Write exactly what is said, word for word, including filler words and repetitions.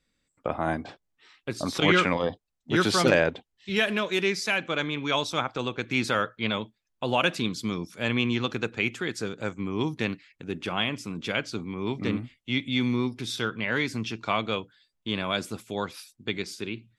behind, it's, unfortunately, so you're, which you're is from, sad. Yeah, no, it is sad. But I mean, we also have to look at these are, you know, a lot of teams move. And I mean, you look at the Patriots have, have moved, and the Giants and the Jets have moved, mm-hmm. and you, you move to certain areas in Chicago, you know, as the fourth biggest city.